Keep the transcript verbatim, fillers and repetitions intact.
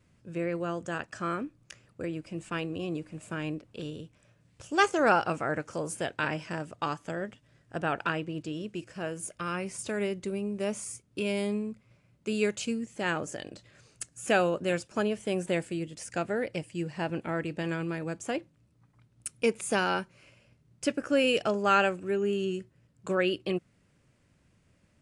verywell dot com, where you can find me and you can find a plethora of articles that I have authored about I B D, because I started doing this in the year two thousand. So there's plenty of things there for you to discover if you haven't already been on my website. It's uh, typically a lot of really great information